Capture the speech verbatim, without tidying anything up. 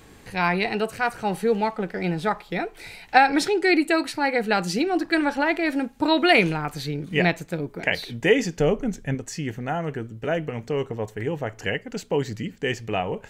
graaien. En dat gaat gewoon veel makkelijker in een zakje. Uh, misschien kun je die tokens gelijk even laten zien. Want dan kunnen we gelijk even een probleem laten zien ja. met de tokens. Kijk, deze tokens, en dat zie je voornamelijk, het blijkbaar een token wat we heel vaak trekken. Dat is positief, deze blauwe.